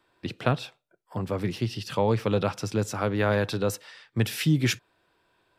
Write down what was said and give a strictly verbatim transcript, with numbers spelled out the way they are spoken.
richtig platt und war wirklich richtig traurig, weil er dachte, das letzte halbe Jahr er hätte das mit viel gespielt.